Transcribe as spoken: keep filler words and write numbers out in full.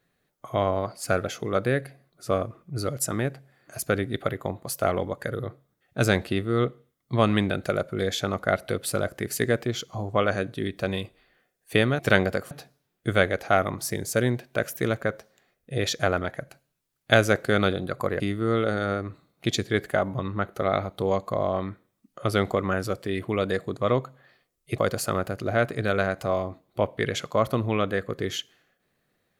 a szerves hulladék, ez a zöld szemét, ez pedig ipari komposztálóba kerül. Ezen kívül van minden településen akár több szelektív sziget is, ahova lehet gyűjteni fémet, rengeteg üveget három szín szerint, textileket és elemeket. Ezek nagyon gyakoriak. Kívül kicsit ritkábban megtalálhatóak a, az önkormányzati hulladékudvarok. Itt fajta szemetet lehet, ide lehet a papír és a karton hulladékot is,